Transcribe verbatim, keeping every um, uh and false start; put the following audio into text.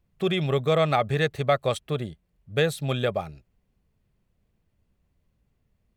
କସ୍ତୁରୀ ମୃଗର ନାଭିରେ ଥିବା କସ୍ତୁରୀ ବେଶ୍ ମୂଲ୍ୟବାନ୍ ।